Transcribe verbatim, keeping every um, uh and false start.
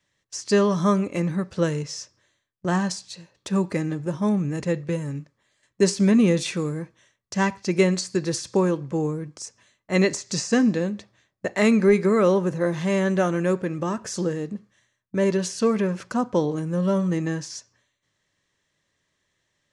still hung in her place, last token of the home that had been, this miniature tacked against the despoiled boards, and its descendant, the angry girl with her hand on an open box lid, made a sort of couple in the loneliness.